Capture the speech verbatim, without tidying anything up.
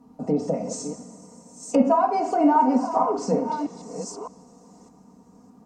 these days. It's obviously not his strong suit.